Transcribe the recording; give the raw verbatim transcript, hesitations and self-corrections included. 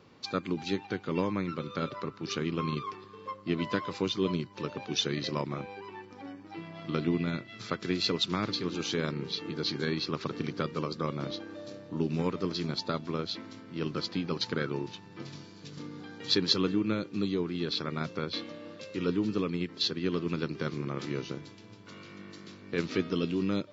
ha estat l'objecte que l'home ha inventat per posseir la nit i evitar que fos la nit la que posseís l'home. La lluna fa créixer els mars i els oceans i decideix la fertilitat de les dones, l'humor dels inestables i el destí dels crèduls. Sense la lluna no hi hauria serenates i la llum de la nit seria la d'una llanterna nerviosa. Hem fet de la lluna